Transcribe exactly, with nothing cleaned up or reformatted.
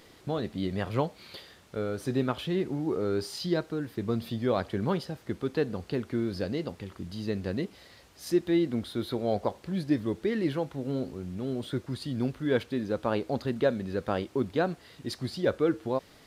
Bon, les pays émergents, euh, c'est des marchés où euh, si Apple fait bonne figure actuellement, ils savent que peut-être dans quelques années, dans quelques dizaines d'années, ces pays donc se seront encore plus développés, les gens pourront euh, non ce coup-ci non plus acheter des appareils entrée de gamme mais des appareils haut de gamme, et ce coup-ci Apple pourra